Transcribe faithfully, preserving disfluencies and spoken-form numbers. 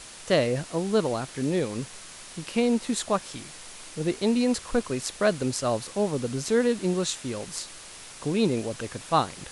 Day, a little after noon, he came to Squawkee, where the Indians quickly spread themselves over the deserted English fields, gleaning what they could find.